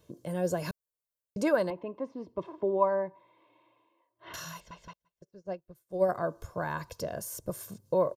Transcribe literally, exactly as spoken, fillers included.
and I was like, how are you doing? I think this was before, this was like before our practice, before,